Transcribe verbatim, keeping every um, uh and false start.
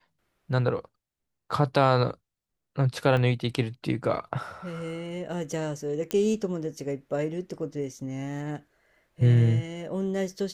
なんだろう、肩の力抜いていけるっていうか、へえ、あ、じゃあ、それだけいい友達がいっぱいいるってことですね。うん。へえ、同じ年